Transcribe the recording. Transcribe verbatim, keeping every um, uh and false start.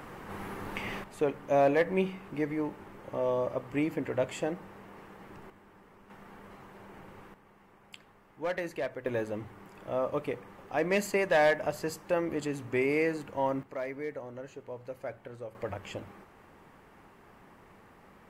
So uh, let me give you uh, a brief introduction. What is capitalism? Uh, okay, I may say that a system which is based on private ownership of the factors of production.